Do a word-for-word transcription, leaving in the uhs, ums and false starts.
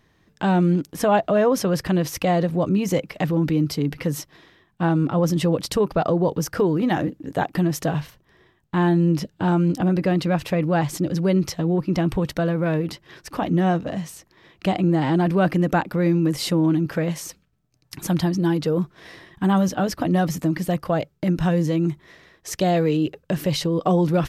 Um, so I, I also was kind of scared of what music everyone would be into because um, I wasn't sure what to talk about or what was cool, you know, that kind of stuff. And um, I remember going to Rough Trade West and it was winter, walking down Portobello Road. I was quite nervous getting there, and I'd work in the back room with Sean and Chris, sometimes Nigel. And I was I was quite nervous of them because they're quite imposing, scary, official, old Rough